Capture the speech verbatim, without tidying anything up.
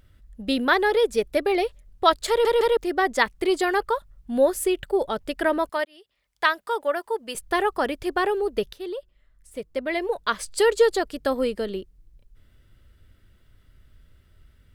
ବିମାନରେ ଯେତେବେଳେ ପଛରେ ଥିବା ଯାତ୍ରୀ ଜଣକ ମୋ ସିଟ୍‌କୁ ଅତିକ୍ରମ କରି ତାଙ୍କ ଗୋଡ଼କୁ ବିସ୍ତାର କରିଥିବାର ମୁଁ ଦେଖିଲି, ସେତେବେଳେ ମୁଁ ଆଶ୍ଚର୍ଯ୍ୟଚକିତ ହୋଇଗଲି।